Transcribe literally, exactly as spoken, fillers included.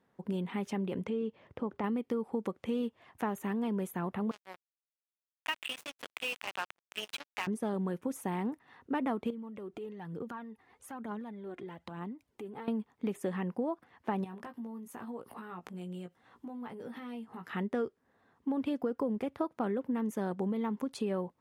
một nghìn hai trăm điểm thi thuộc tám mươi tư khu vực thi vào sáng ngày mười sáu tháng mười một. Các thí sinh dự thi phải vào thi trước tám giờ mười phút sáng, bắt đầu thi môn đầu tiên là ngữ văn, sau đó lần lượt là toán, tiếng Anh, lịch sử Hàn Quốc và nhóm các môn xã hội, khoa học, nghề nghiệp, môn ngoại ngữ hai hoặc Hán tự. Môn thi cuối cùng kết thúc vào lúc năm giờ bốn mươi lăm phút chiều.